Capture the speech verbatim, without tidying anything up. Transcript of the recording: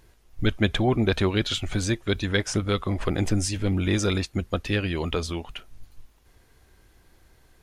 Mit Methoden der theoretischen Physik wird die Wechselwirkung von intensivem Laserlicht mit Materie untersucht.